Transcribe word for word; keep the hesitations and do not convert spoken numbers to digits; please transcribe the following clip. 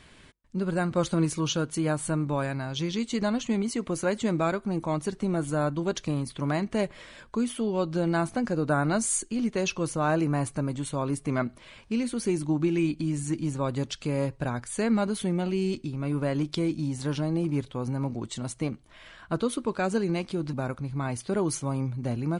Dobar dan, poštovani slušalci, ja sam Bojana Žižić i današnju emisiju posvećujem baroknim koncertima za duvačke instrumente koji su od nastanka do danas ili teško osvajali mesta među solistima ili su se izgubili iz izvođačke prakse, mada su imali i imaju velike i izražajne i virtuozne mogućnosti. A to su pokazali neki od baroknih majstora u svojim delima